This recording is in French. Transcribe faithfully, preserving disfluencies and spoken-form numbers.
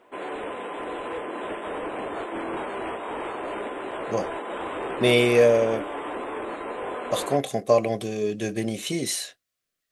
Ouais. Mais, heu, par contre, en parlant de de bénéfices